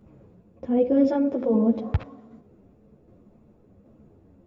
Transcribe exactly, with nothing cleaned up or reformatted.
Tigers on the board.